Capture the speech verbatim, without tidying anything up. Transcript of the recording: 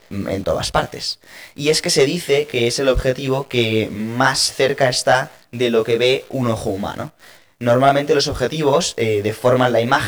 en todas partes. Y es que se dice que es el objetivo que más cerca está de lo que ve un ojo humano. Normalmente los objetivos eh, deforman la imagen